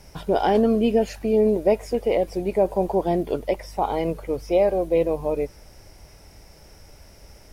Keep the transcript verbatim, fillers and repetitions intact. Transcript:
Nach nur einem Ligaspielen wechselte er zu Ligakonkurrent und Ex-Verein Cruzeiro Belo Horizonte.